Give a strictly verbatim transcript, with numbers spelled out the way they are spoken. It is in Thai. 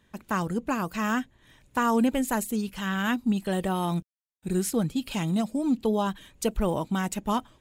เต่าหรือเปล่าคะเต่าเนี่ยเป็นสัตว์สี่ขามีกระดองหรือส่วนที่แข็งเนี่ยหุ้มตัวจะโผล่ออกมาเฉพาะ